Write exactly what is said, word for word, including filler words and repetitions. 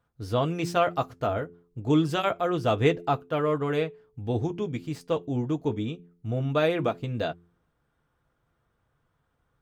জন নিছাৰ আখটাৰ, গুলজাৰ আৰু জাভেদ আখটাৰৰ দৰে বহুতো বিশিষ্ট উৰ্দু কবি মুম্বাইৰ বাসিন্দা।